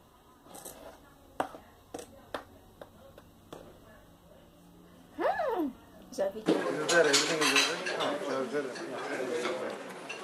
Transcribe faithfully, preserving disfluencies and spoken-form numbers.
Hmm. Is that everything? Is that everything? Is that everything? Oh,